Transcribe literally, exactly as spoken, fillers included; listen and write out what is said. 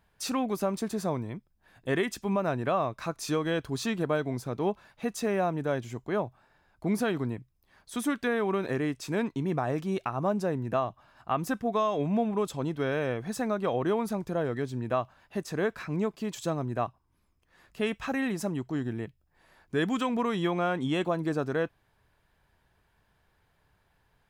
칠오구삼 칠칠사오님, 엘에이치뿐만 아니라 각 지역의 도시개발공사도 해체해야 합니다 해주셨고요. 공사일구님, 수술대에 오른 엘에이치는 이미 말기 암 환자입니다. 암세포가 온몸으로 전이돼 회생하기 어려운 상태라 여겨집니다. 해체를 강력히 주장합니다. 케이 팔일이삼육구육일님, 내부 정보를 이용한 이해관계자들의